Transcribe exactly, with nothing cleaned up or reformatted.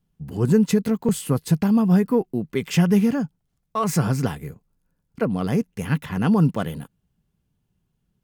भोजन क्षेत्रको स्वच्छतामा भएको उपेक्षा देखेर असहज लाग्यो र मलाई त्यहाँ खान मन परेन।